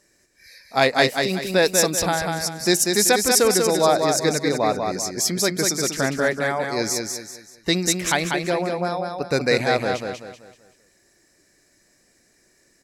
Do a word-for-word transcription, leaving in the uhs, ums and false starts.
I, I, I think, think that, that sometimes, sometimes this, this, this episode is a lot is going to be a lot of these. It seems like this is a trend right now. Is, is things, things kind of going well, but then they have a